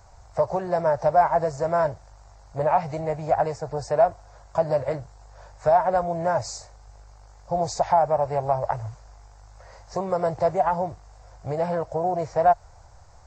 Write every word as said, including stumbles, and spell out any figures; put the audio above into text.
فكلما تباعد الزمان من عهد النبي عليه الصلاة والسلام قل العلم، فأعلم الناس هم الصحابة رضي الله عنهم، ثم من تبعهم من أهل القرون الثلاث